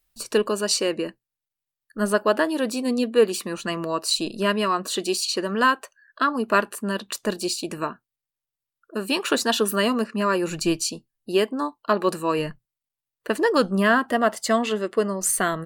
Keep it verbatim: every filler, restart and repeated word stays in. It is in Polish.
tylko za siebie. Na zakładanie rodziny nie byliśmy już najmłodsi. Ja miałam trzydzieści siedem lat, a mój partner czterdzieści dwa. Większość naszych znajomych miała już dzieci. Jedno albo dwoje. Pewnego dnia temat ciąży wypłynął sam